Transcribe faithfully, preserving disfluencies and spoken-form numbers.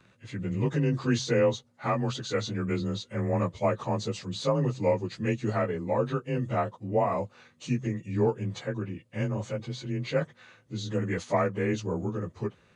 If you've been looking to increase sales, have more success in your business, and want to apply concepts from Selling with Love which make you have a larger impact while keeping your integrity and authenticity in check, this is going to be a five days where we're going to put